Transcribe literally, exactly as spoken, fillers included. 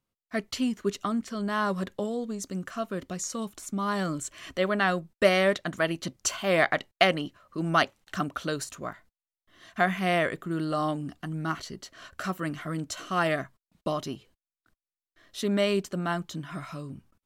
Her teeth, which until now had always been covered by soft smiles, they were now bared and ready to tear at any who might come close to her. Her hair, it grew long and matted, covering her entire body. She made the mountain her home.